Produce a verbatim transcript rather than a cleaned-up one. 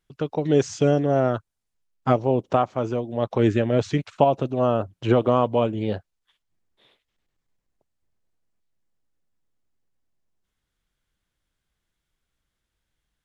Eu tô começando a, a voltar a fazer alguma coisinha, mas eu sinto falta de, uma, de jogar uma bolinha.